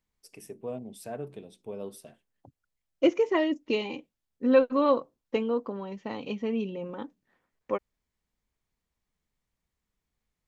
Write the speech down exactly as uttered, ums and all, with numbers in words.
que se puedan usar o que los pueda usar. Es que sabes que luego tengo como esa, ese dilema